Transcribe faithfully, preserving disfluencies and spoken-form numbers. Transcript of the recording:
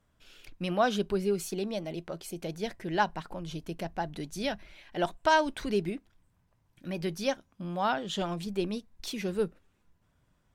Mais moi, j'ai posé aussi les miennes à l'époque. C'est-à-dire que là, par contre, j'étais capable de dire, alors pas au tout début, mais de dire, moi, j'ai envie d'aimer qui je veux.